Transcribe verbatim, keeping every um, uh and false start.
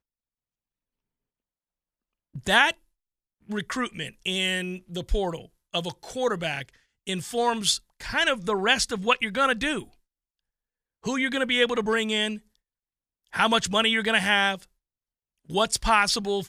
That recruitment in the portal of a quarterback informs kind of the rest of what you're going to do. Who you're going to be able to bring in, how much money you're going to have, what's possible